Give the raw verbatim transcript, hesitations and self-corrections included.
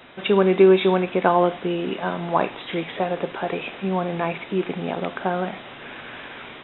What you want to do is you want to get all of the um, white streaks out of the putty. You want a nice even yellow color.